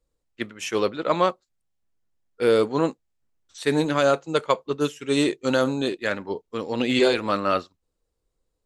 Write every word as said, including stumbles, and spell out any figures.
gibi bir şey olabilir ama e, bunun senin hayatında kapladığı süreyi önemli yani bu onu iyi ayırman lazım.